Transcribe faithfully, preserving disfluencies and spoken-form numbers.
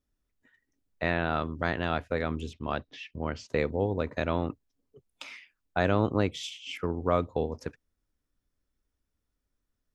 And um, right now, I feel like I'm just much more stable. Like I don't, I don't like struggle to